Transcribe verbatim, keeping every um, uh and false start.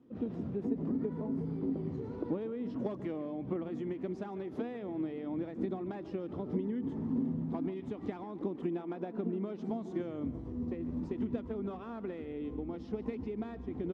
De, de cette Coupe de France. Oui, oui, je crois qu'on peut le résumer comme ça. En effet, on est, on est resté dans le match trente minutes, trente minutes sur quarante contre une Armada comme Limoges. Je pense que c'est tout à fait honorable et bon, moi je souhaitais qu'il y ait match et que